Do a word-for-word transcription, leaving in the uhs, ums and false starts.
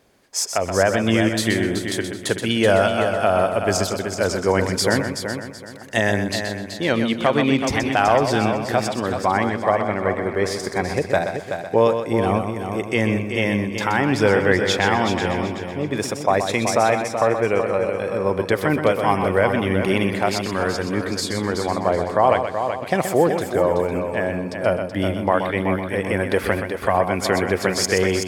of revenue to, to, to be a, a, a business with, as a going concern. And, you know, you probably need ten thousand customers buying your product on a regular basis to kind of hit that. Well, you know, in, in times that are very challenging, maybe the supply chain side is part of it a, a, a little bit different, but on the revenue and gaining customers and new consumers that want to buy your product, you can't afford to go and, and uh, be marketing in a different province or in a different state